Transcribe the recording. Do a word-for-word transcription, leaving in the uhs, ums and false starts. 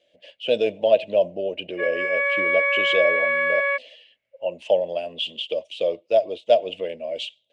So they invited me on board to do a, a few lectures there on uh, on foreign lands and stuff. So that was that was very nice.